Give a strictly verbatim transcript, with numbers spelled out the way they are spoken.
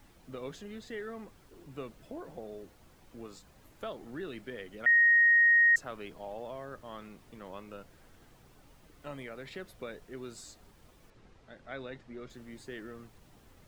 The Ocean View stateroom, the porthole was felt really big, and that's how they all are on you know on the on the other ships. But it was I, I liked the Ocean View stateroom.